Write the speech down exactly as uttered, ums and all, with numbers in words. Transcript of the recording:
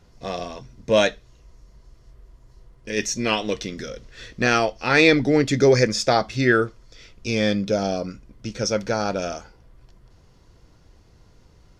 Uh, but it's not looking good. Now, I am going to go ahead and stop here, and um, because I've got a